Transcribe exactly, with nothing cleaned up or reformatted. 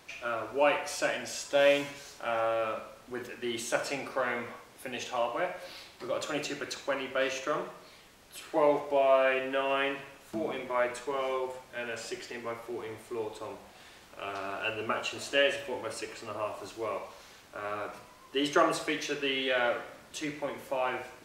uh, white satin stain uh, with the satin chrome finished hardware. We've got a twenty-two by twenty bass drum, twelve by nine, fourteen by twelve and a sixteen by fourteen floor tom. Uh, and the matching snares are four by six and a half as well. Uh, these drums feature the uh, two point five